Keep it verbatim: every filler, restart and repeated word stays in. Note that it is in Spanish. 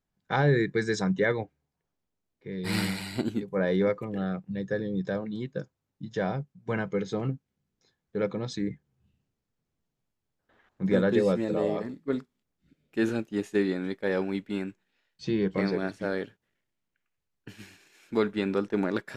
Ah, de, pues de Santiago, que, que por ahí iba con una, una italianita bonita y ya, buena persona. Yo la conocí. Un día No, la llevó pues al me alegra trabajo. igual que Santi esté bien, me caía muy bien. Sí, ¿Qué parce, muy más a bien. ver? Volviendo al tema de la